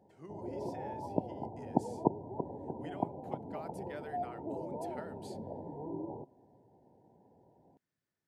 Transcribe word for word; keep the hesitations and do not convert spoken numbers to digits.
who he says he is. We don't put God together in our own terms.